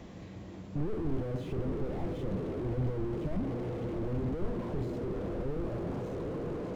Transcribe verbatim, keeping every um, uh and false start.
We should actually, even though we can, we will